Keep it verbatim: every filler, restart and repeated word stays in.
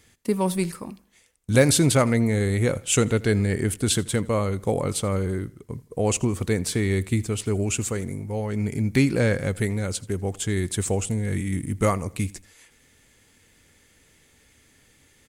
Det er vores vilkår. Landsindsamlingen her søndag den ellevte september går altså overskud fra den til Gigt- og Skleroseforeningen, hvor en, en del af, af pengene altså bliver brugt til, til forskning i, i børn og gigt.